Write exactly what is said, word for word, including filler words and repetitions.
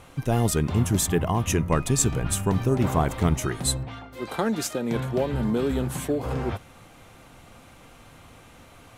one thousand interested auction participants from thirty-five countries. We're currently standing at one million four hundred